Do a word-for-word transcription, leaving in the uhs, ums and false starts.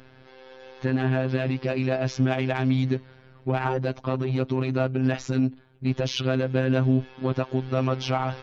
تناهى ذلك إلى أسماع العميد، وعادت قضية رضا بن الحسن لتشغل باله وتقض مضجعه.